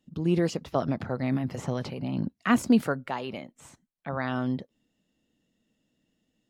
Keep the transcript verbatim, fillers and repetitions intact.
leadership development program I'm facilitating asked me for guidance around